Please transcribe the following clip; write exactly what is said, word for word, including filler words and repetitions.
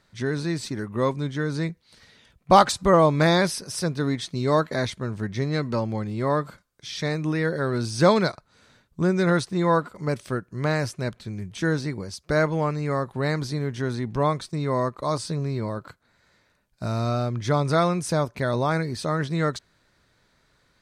Jersey, Cedar Grove, New Jersey. Boxborough, Mass. Center Reach, New York. Ashburn, Virginia. Belmore, New York. Chandelier, Arizona. Lindenhurst, New York. Medford, Mass. Neptune, New Jersey. West Babylon, New York. Ramsey, New Jersey. Bronx, New York. Ossing, New York. Um, Johns Island, South Carolina. East Orange, New York.